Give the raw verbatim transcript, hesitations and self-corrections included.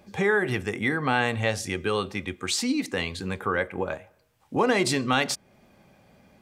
Imperative that your mind has the ability to perceive things in the correct way. One agent might